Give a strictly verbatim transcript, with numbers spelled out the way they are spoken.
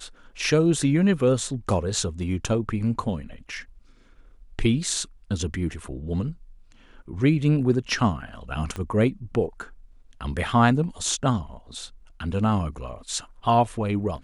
shows the universal goddess of the utopian coinage. Peace as a beautiful woman, reading with a child out of a great book, and behind them are stars and an hourglass halfway run.